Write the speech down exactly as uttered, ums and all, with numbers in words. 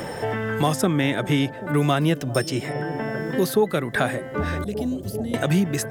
मौसम में अभी रूमानियत बची है। वो सोकर उठा है, लेकिन उसने अभी बिस्तर